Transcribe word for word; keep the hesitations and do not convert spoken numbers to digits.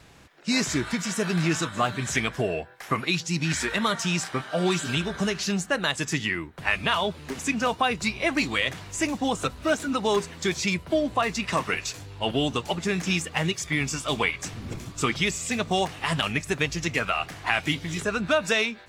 Here's to fifty-seven years of life in Singapore. From H D Bs to M R Ts, we've always enabled connections that matter to you. And now, with Singtel five G everywhere, Singapore's the first in the world to achieve full five G coverage. A world of opportunities and experiences await. So here's Singapore and our next adventure together. Happy fifty-seventh birthday!